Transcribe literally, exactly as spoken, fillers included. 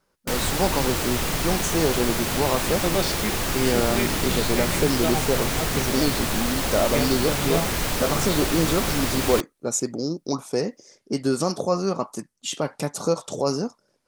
Euh, souvent quand j'étais étudiant, tu sais, j'avais des devoirs à faire et, euh, et j'avais la flemme de les faire toute la journée, j'étais limite à vingt-deux heures, tu vois. À partir de onze heures, je me dis, bon allez, là c'est bon, on le fait. Et de vingt-trois heures à peut-être, je sais pas, quatre heures, trois heures,